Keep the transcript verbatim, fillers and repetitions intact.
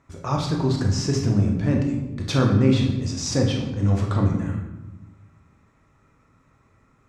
With obstacles consistently impending, determination is essential in overcoming them.